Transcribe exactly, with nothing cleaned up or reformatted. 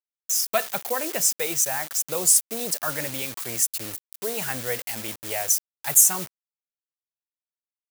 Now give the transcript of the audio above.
But according to SpaceX, those speeds are going to be increased to three hundred megabits per second at some point.